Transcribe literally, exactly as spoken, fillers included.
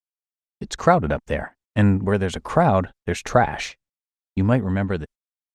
It's crowded up there, and where there's a crowd, there's trash. You might remember that